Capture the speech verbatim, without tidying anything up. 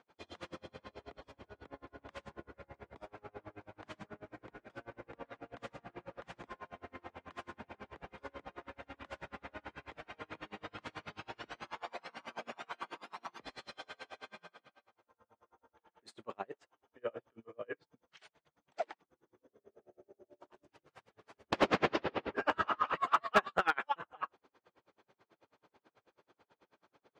Bist du bereit? Ja, ich bin bereit.